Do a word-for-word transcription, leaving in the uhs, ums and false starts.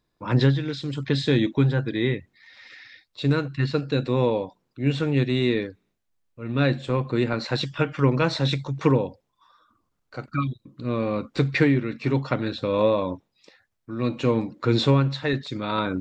안 저질렀으면 좋겠어요, 유권자들이. 지난 대선 때도 윤석열이 얼마였죠? 거의 한 사십팔 퍼센트인가 사십구 퍼센트 가까운 어, 득표율을 기록하면서 물론 좀 근소한 차였지만